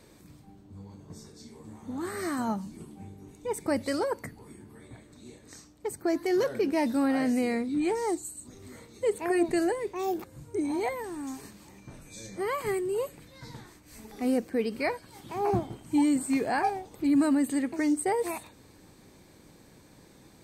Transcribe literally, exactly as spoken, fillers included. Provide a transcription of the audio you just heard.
Wow. That's quite the look. That's quite the look you got going on there. Yes. That's quite the look. Yeah. Hi, honey. Are you a pretty girl? Yes, you are. Are you Mama's little princess?